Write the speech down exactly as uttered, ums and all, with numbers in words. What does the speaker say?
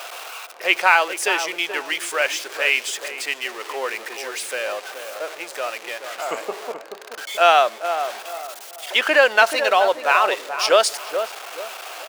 Hey, Kyle, it says you need to refresh the page to continue recording because yours failed. Oh, he's gone again. All right. um, you could know nothing at all about it. Just